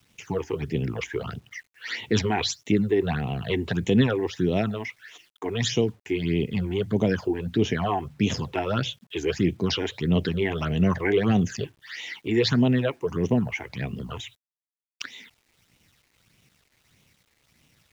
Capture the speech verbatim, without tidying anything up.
esfuerzo que tienen los ciudadanos. Es más, tienden a entretener a los ciudadanos con eso que en mi época de juventud se llamaban pijotadas, es decir, cosas que no tenían la menor relevancia, y de esa manera pues los vamos saqueando más.